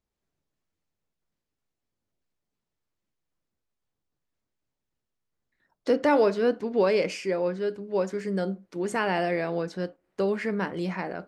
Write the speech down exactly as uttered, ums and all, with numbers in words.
对，但我觉得读博也是，我觉得读博就是能读下来的人，我觉得都是蛮厉害的。